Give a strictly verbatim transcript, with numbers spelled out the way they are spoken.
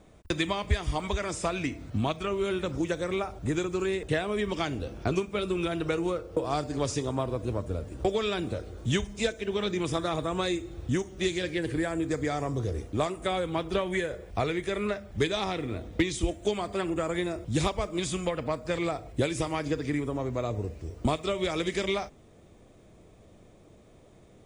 දෙමාපියන් හම්බ කරන සල්ලි මද්‍රව්‍ය වලට පූජා කරලා ගෙදර දොරේ කෑම බීම කන්න ඇඳුම් පැළඳුම් ගන්න බැරුව ආර්ථික වශයෙන් අමාරු තත්ත්වයකට පත් වෙලා තියෙනවා. ඕගොල්ලන්ට යුක්තියක් ඉටු කරලා දීම සඳහා තමයි යුක්තිය කියලා කියන ක්‍රියාන්විතය අපි ආරම්භ කරේ. ලංකාවේ මද්‍රව්‍ය අලෙවි කරන බෙදා හරින මිනිස්සු ඔක්කොම අතනකට අරගෙන යහපත් මිනිසුන් බවට පත් කරලා යලි සමාජගත කිරීම තමයි අපි බලාපොරොත්තු වෙන්නේ. මද්‍රව්‍ය අලෙවි කරලා